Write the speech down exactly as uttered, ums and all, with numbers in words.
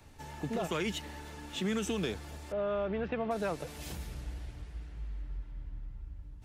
Cu plusul da. aici și minusul unde e? Uh, minusul e pe partea altă.